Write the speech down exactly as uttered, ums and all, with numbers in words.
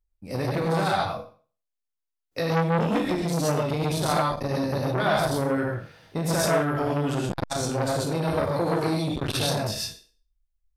and it goes out. And you look at these like GameStop and, and rest where insider holders and passive investors, they know about over eighty percent